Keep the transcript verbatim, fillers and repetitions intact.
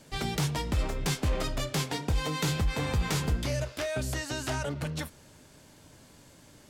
Get a pair of scissors out and put your